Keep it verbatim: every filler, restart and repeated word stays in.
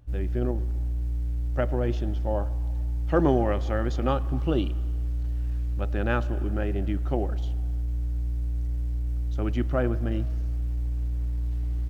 The funeral preparations for her memorial service are not complete, but the announcement will be made in due course. So would you pray with me?